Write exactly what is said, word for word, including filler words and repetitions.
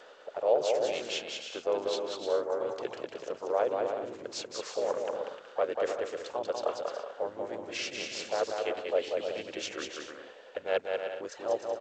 at all strange to those who are acquainted with the variety of movements performed by the different automata or moving machines fabricated by human industry, and that with help